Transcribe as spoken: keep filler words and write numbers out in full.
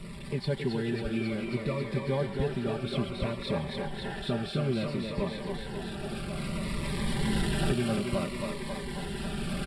in such a way that the, uh, the dog the dog bit the officer's box off. So I'm assuming that's his butt. Maybe another butt.